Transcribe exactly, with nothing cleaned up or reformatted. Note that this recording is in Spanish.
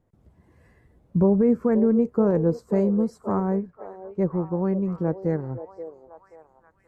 Bobby fue el único de los Famous Five que jugó en Inglaterra.